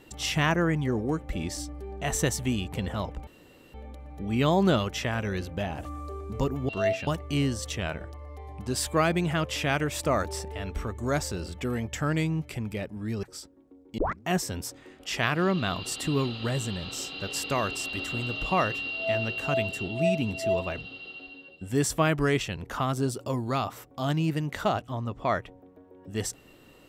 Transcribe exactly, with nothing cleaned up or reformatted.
chatter in your workpiece, S S V can help. We all know chatter is bad, but what is chatter? Describing how chatter starts and progresses during turning can get really... In essence, chatter amounts to a resonance that starts between the part and the cutting tool, leading to a vibration. This vibration causes a rough, uneven cut on the part. This